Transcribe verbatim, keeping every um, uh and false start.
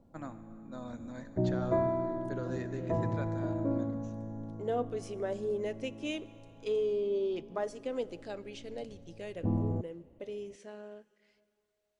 Bueno, no, no he escuchado, pero ¿de, de qué se trata, Melos? No, pues imagínate que eh, básicamente Cambridge Analytica era como una empresa